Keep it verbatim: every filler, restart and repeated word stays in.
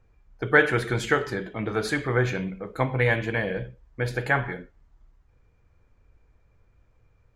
The bridge was constructed under the supervision of company engineer Mister Campion.